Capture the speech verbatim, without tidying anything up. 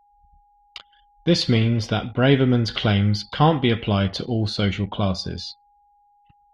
This means that Braverman's claims can't be applied to all social classes.